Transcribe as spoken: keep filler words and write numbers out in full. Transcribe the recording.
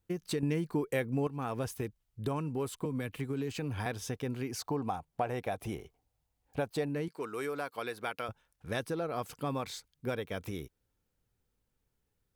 चेन्नईको एग्मोरमा अवस्थित done Bosco मैट्रिकुलेसन higher secondary स्कुलमा पढेका थिए र चेन्नईको लोयोला कलेजबाट ब्याचलर अफ कमर्स गरेका थिए।